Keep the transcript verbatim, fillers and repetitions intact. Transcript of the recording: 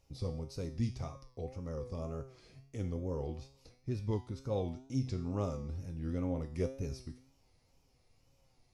some would say the top ultramarathoner in the world. His book is called Eat and Run, and you're going to want to get this because